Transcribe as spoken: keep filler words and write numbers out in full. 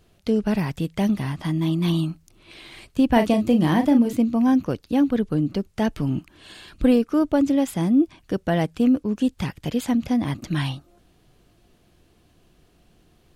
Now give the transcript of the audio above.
Tu parati tangga dan lain-lain. Di bagian tengah ada mesin pengangkut yang berbentuk tabung. Berikut penjelasan Kepala Tim Ugi Tak dari Samtan Atmain.